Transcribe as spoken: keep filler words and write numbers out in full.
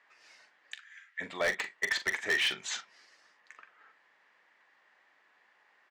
and lack expectations.